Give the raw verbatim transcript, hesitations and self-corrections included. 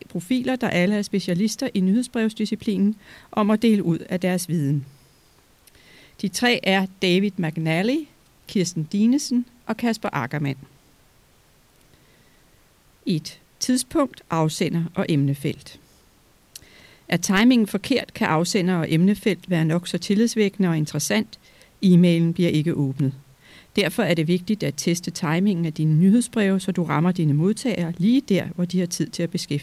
profiler, der alle er specialister i nyhedsbrevsdisciplinen, om at dele ud af deres viden. De tre er David McNally, Kirsten Dinesen og Kasper Ackermann. et. Tidspunkt, afsender og emnefelt. Er timingen forkert, kan afsender og emnefelt være nok så tillidsvækkende og interessant. E-mailen bliver ikke åbnet. Derfor er det vigtigt at teste timingen af dine nyhedsbreve, så du rammer dine modtagere lige der, hvor de har tid til at beskæftige